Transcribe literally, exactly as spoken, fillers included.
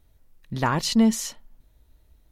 Largeness,